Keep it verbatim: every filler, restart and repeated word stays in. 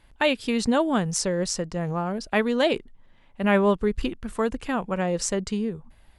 I accuse no one, sir, said Danglars. I relate, and I will repeat before the count what I have said to you.